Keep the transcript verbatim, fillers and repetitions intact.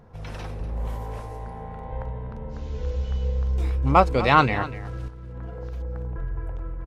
I'm about to go down there.